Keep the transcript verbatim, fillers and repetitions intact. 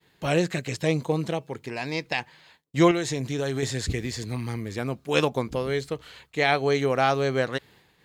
parezca que está en contra, porque la neta, yo lo he sentido, hay veces que dices, no mames, ya no puedo con todo esto, ¿qué hago? He llorado, he berreado.